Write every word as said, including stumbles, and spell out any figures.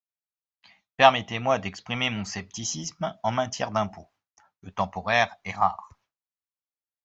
Permettez-moi d'exprimer mon scepticisme en matière d'impôts : le temporaire est rare.